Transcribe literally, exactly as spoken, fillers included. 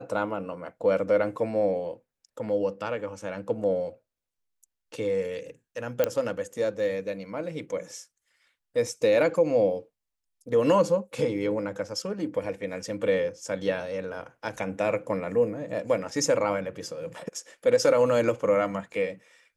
trama, no me acuerdo, eran como, como botargas, o sea, eran como que eran personas vestidas de, de animales y pues este era como de un oso que vivía en una casa azul y pues al final siempre salía él a, a cantar con la luna. Eh, bueno, así cerraba el episodio, pues. Pero eso era uno de los programas que,